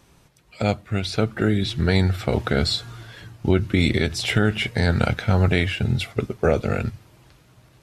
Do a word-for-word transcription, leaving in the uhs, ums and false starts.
A preceptory's main focus would be its church and accommodations for the brethren.